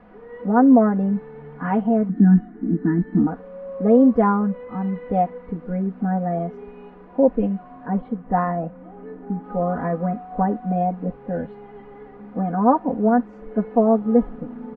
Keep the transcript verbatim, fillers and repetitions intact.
One morning, I had just as I thought, lain down on deck to breathe my last, hoping I should die before I went quite mad with thirst, when all at once the fog lifted,